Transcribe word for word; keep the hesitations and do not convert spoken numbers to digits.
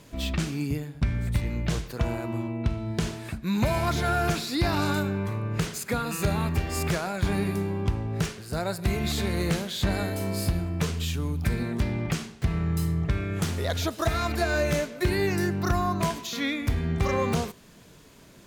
Чи є втім потреба? Можеш я сказати, скажи, зараз більше є шансів почути. Якщо правда є біль, промовчи, промовчи.